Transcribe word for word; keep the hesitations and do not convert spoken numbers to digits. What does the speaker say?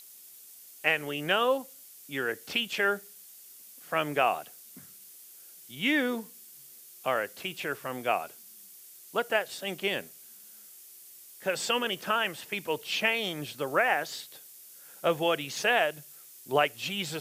And we know you're a teacher from God. You are a teacher from God. Let that sink in. Because so many times people change the rest of what he said, like Jesus